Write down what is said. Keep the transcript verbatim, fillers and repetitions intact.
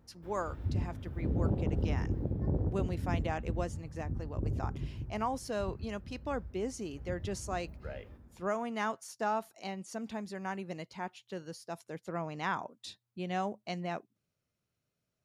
It's work to have to rework it again when we find out it wasn't exactly what we thought. And also, you know, people are busy. They're just like right. throwing out stuff, and sometimes they're not even attached to the stuff they're throwing out, you know, and that